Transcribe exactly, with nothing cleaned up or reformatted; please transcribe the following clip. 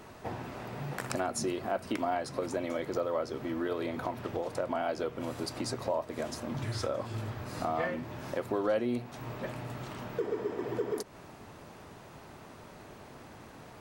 Cannot see. I have to keep my eyes closed anyway, because otherwise it would be really uncomfortable to have my eyes open with this piece of cloth against them. So, um, okay. If we're ready. Okay.